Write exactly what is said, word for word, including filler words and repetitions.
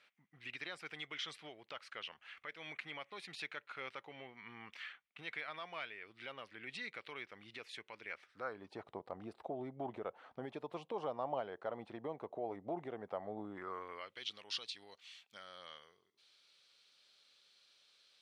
вегетарианство – это не большинство, вот так скажем. Поэтому мы к ним относимся как к такому, к некой аномалии для нас, для людей, которые там едят все подряд. Да, или тех, кто там ест колы и бургеры. Но ведь это тоже, тоже аномалия, кормить ребенка колой и бургерами, там, и, опять же, нарушать его...